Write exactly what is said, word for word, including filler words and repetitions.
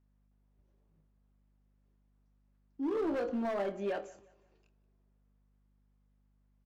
Ну вот молодец.